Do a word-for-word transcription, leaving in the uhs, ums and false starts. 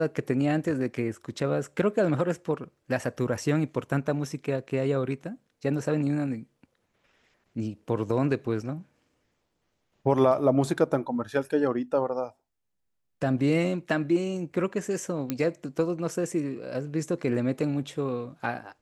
que tenía antes de que escuchabas, creo que a lo mejor es por la saturación y por tanta música que hay ahorita, ya no saben ni una ni, ni por dónde, pues, ¿no? Por la, la música tan comercial que hay ahorita, ¿verdad? También, también, creo que es eso, ya t- todos, no sé si has visto que le meten mucho a,